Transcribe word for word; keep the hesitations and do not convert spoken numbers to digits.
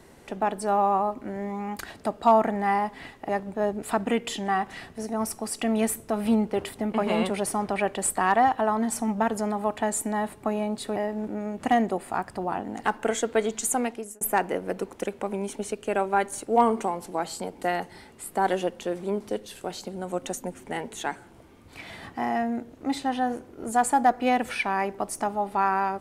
czy bardzo mm, toporne, jakby fabryczne, w związku z czym jest to vintage w tym mhm. pojęciu, że są to rzeczy stare, ale one są bardzo nowoczesne w pojęciu mm, trendów aktualnych. A proszę powiedzieć, czy są jakieś zasady, według których powinniśmy się kierować, łącząc właśnie te stare rzeczy vintage właśnie w nowoczesnych wnętrzach? Myślę, że zasada pierwsza i podstawowa,